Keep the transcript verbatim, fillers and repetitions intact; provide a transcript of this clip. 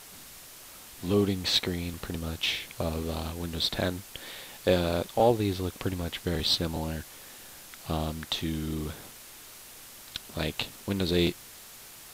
loading screen pretty much of uh, Windows ten. Uh, all these look pretty much very similar um, to like Windows eight,